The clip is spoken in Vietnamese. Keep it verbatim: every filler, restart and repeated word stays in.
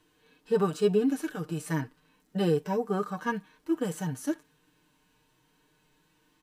Hiệp hội chế biến và xuất khẩu thủy sản để tháo gỡ khó khăn, thúc đẩy sản xuất